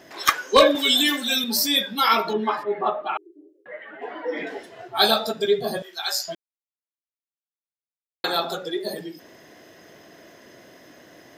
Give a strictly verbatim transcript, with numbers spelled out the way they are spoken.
ونوليو للمصيد نعرضوا المحفوظات تاعنا على قدر أهل العسكر، على قدر أهل